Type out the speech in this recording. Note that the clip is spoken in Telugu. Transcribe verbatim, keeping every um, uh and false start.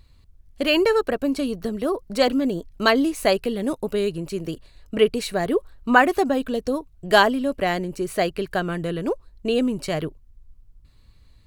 రెండవ ప్రపంచ యుద్ధంలో జర్మనీ మళ్లీ సైకిళ్లను ఉపయోగించింది, బ్రిటిష్ వారు మడత బైకులతో గాలిలో ప్రయాణించే సైకిల్ కమాండోలను నియమించారు.